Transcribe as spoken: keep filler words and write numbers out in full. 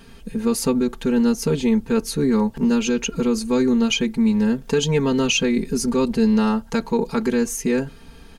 w osoby, które na co dzień pracują na rzecz rozwoju naszej gminy. Też nie ma naszej zgody na taką agresję.